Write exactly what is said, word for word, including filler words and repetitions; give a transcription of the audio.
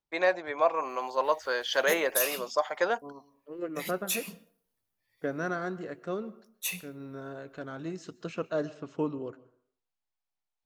في نادي بيمرّن مظلات في الشرقية تقريبًا صح كده؟ آه، أول ما فتحت كان أنا عندي account كان كان عليه ستاشر ألف follower.